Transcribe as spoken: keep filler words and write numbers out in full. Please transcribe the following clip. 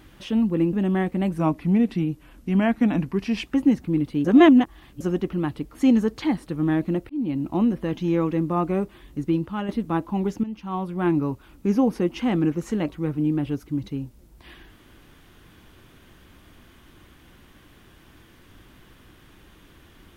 willing an American exile community, the American and British business communities of memnas of the diplomatic, seen as a test of American opinion on the thirty-year-old embargo, is being piloted by Congressman Charles Rangel, who is also chairman of the Select Revenue Measures Committee.